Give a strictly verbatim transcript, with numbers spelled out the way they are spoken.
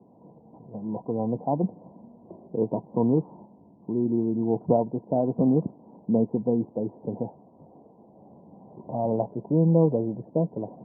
And look around the cabin. There's that sunroof. Really, really works well with this car, the sunroof. Makes it very spacious in here. All electric windows, as you'd expect, electric